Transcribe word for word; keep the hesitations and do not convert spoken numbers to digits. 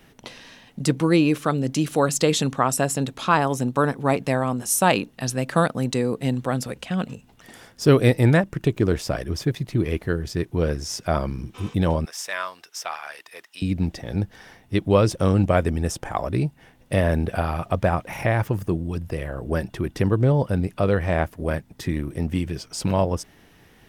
debris from the deforestation process into piles and burn it right there on the site, as they currently do in Brunswick County. So in, in that particular site, it was fifty-two acres. It was, um, you know, on the Sound side at Edenton. It was owned by the municipality, and uh, about half of the wood there went to a timber mill, and the other half went to Enviva's smallest